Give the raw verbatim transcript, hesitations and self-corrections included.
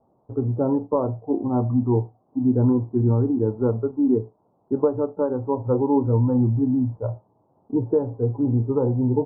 Capitano il parco, un abito tipicamente primaverile, azzardo a dire, che vai a saltare la sua fragorosa o meglio bellezza in testa e quindi in totale quindi